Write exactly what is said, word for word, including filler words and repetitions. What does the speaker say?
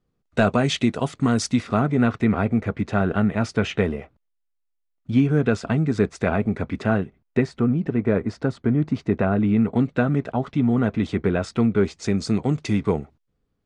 Dabei steht oftmals die Frage nach dem Eigenkapital an erster Stelle. Je höher das eingesetzte Eigenkapital, desto niedriger ist das benötigte Darlehen und damit auch die monatliche Belastung durch Zinsen und Tilgung.